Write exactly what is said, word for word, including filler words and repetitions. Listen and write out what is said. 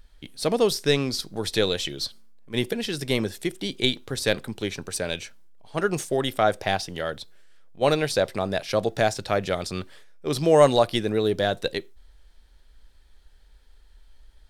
Some of those things were still issues. I mean, he finishes the game with fifty-eight percent completion percentage, one hundred forty-five passing yards, one interception on that shovel pass to Ty Johnson. It was more unlucky than really bad. Th- it,